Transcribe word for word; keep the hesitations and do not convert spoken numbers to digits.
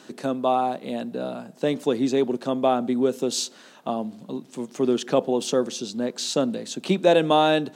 to come by, and uh, thankfully he's able to come by and be with us um, for, for those couple of services next Sunday. So keep that in mind.